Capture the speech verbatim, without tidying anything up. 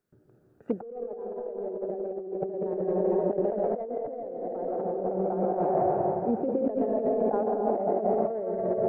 Siguro marami kayo galing dito na nag-cancel para sa contract. Easily na nag-ten thousand pesos more.